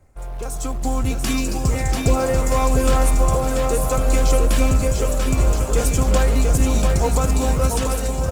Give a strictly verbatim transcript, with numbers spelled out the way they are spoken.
Just to buy the tea,